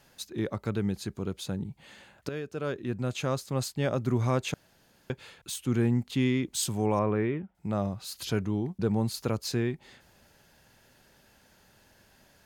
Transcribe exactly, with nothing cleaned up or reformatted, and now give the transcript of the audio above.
i akademici podepsaní. To je teda jedna část vlastně a druhá část. Studenti svolali na středu demonstraci